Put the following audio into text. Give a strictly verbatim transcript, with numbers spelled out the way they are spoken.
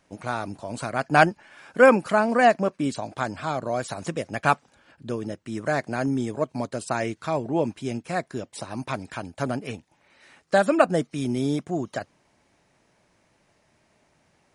สงครามของสหรัฐนั้นเริ่มครั้งแรกเมื่อปีสองพันห้าร้อยสามสิบเอ็ดนะครับโดยในปีแรกนั้นมีรถมอเตอร์ไซค์เข้าร่วมเพียงแค่เกือบ สามพัน คันเท่านั้นเองแต่สำหรับในปีนี้ผู้จัด